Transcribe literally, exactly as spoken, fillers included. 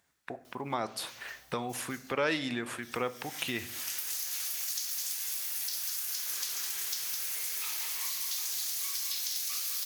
pouco pro mato. Então eu fui pra ilha, eu fui pra Phuket.